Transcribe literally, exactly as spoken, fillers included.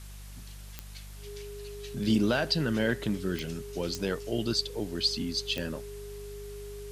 The Latin American version was their oldest overseas channel.